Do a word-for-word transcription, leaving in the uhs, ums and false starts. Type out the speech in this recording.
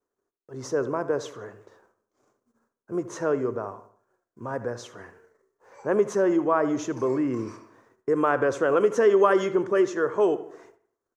But he says, my best friend. Let me tell you about my best friend. Let me tell you why you should believe in my best friend. Let me tell you why you can place your hope